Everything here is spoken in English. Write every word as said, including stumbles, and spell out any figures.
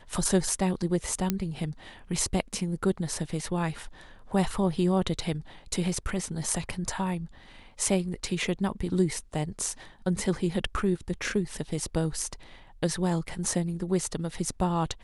for so stoutly withstanding him, respecting the goodness of his wife. Wherefore he ordered him to his prison a second time, saying that he should not be loosed thence until he had proved the truth of his boast, as well concerning the wisdom of his bard,